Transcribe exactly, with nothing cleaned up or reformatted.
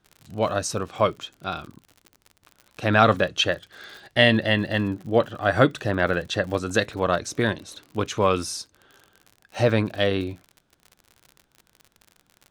what I sort of hoped um, came out of that chat. And, and, and what I hoped came out of that chat was exactly what I experienced, which was having a